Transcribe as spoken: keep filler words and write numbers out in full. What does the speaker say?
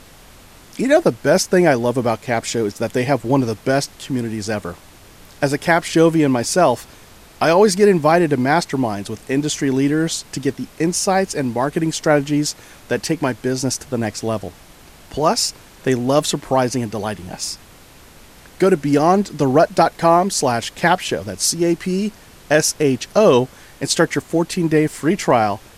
You know, the best thing I love about Capsho is that they have one of the best communities ever. As a Capshovian myself, I always get invited to masterminds with industry leaders to get the insights and marketing strategies that take my business to the next level. Plus, they love surprising and delighting us. Go to beyondtherut.com slash capsho, that's C A P S H O, and start your fourteen-day free trial